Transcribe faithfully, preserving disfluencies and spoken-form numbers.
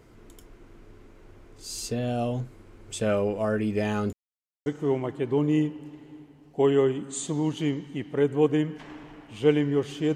Sell. So already down. Crkve u Makedoniji, kojoj služim i predvodim, želim još jednom